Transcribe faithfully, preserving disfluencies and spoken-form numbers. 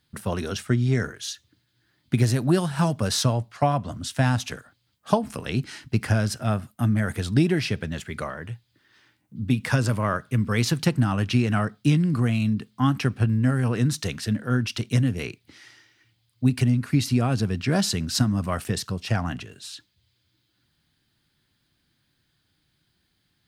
portfolios for years, because it will help us solve problems faster. Hopefully, because of America's leadership in this regard, because of our embrace of technology and our ingrained entrepreneurial instincts and urge to innovate, we can increase the odds of addressing some of our fiscal challenges.